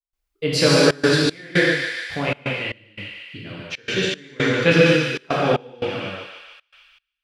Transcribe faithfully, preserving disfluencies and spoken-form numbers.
And so there's a weird point in, you know, church history where because of a couple, you know,